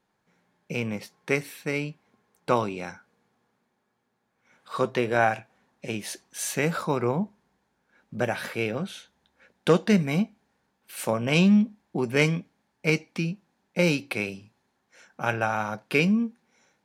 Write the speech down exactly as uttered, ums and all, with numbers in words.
enestesei toia. Jotegar eis sejoro, brageos, toteme, fonein uden eti eikei, ala ken